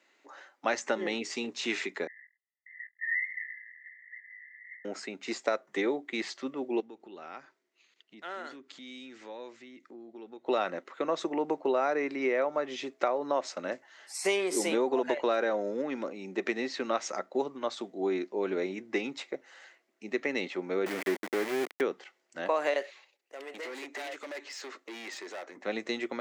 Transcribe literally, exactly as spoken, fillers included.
mas também científica. Um cientista ateu que estuda o globo ocular e ah. tudo que envolve o globo ocular, né? Porque o nosso globo ocular, ele é uma digital nossa, né? Sim, o sim. O meu globo é. ocular é um, independente se o nosso, a cor do nosso olho é idêntica, independente, o meu é de um jeito e o meu é de outro, né? Correto. Então ele entende como é que isso... Isso, exato. Então ele entende como